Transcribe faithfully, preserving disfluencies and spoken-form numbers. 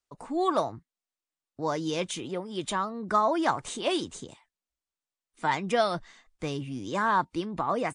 窟窿，我也只用一张膏药贴一贴，反正被雨呀、冰雹呀